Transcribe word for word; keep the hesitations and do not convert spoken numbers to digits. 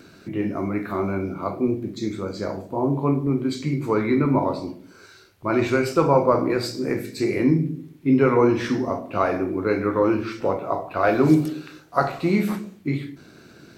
mit den Amerikanern hatten bzw. aufbauen konnten. Und das ging folgendermaßen. Meine Schwester war beim ersten F C N in der Rollschuhabteilung oder in der Rollsportabteilung aktiv. Ich